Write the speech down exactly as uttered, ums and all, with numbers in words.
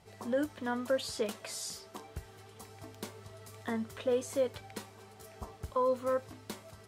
loop number six and place it over